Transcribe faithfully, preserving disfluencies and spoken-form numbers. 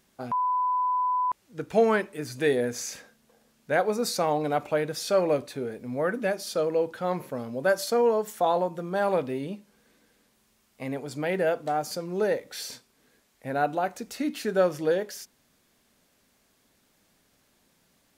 Uh, the point is this. That was a song and I played a solo to it. And where did that solo come from? Well, that solo followed the melody and it was made up by some licks. And I'd like to teach you those licks.